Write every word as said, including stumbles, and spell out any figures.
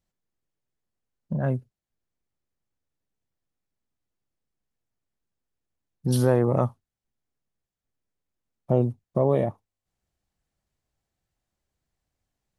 ايوه. ازاي بقى؟ حلو، فوقع.